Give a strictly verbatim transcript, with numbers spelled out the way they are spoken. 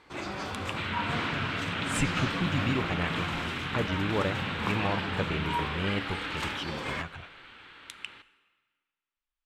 Sikukuu biro kanyakla ka ji riwore gi mor kaka bende jometo kendo chiemo kanyakla.